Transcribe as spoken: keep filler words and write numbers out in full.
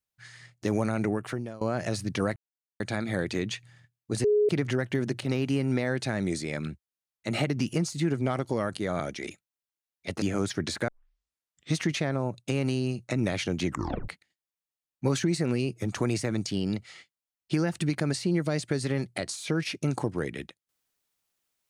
then went on to work for NOAA as the Director of Maritime Heritage, was Executive Director of the Canadian Maritime Museum, and headed the Institute of Nautical Archaeology. At the host for Discovery, History Channel, A and E, and National Geographic. Most recently, in twenty seventeen, he left to become a Senior Vice President at Search Incorporated,